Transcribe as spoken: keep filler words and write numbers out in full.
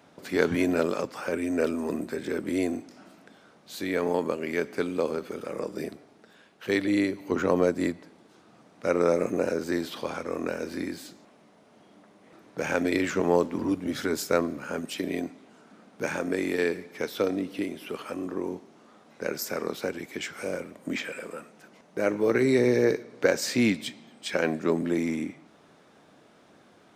في أبينا الأطهرين المنتجبین سیما بقیت الله فی الأراضین. خیلی خوش آمدید برادران عزیز، خواهران عزیز. به همه شما درود میفرستم، همچنین به همه کسانی که این سخن رو در سراسر کشور میشنوند. درباره بسیج چند جمله‌ای